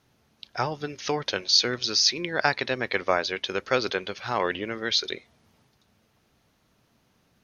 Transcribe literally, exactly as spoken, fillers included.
Alvin Thornton serves as Senior Academic Advisor to the President of Howard University.